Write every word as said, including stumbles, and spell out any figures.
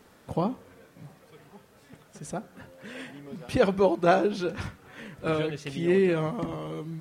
Croix, c'est ça ? Pierre Bordage, euh, qui est un